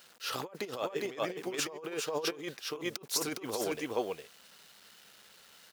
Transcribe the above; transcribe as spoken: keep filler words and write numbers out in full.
সভাটি হয় মেদিনীপুর শহরের শহীদ শহীদ স্মৃতি ভবনে।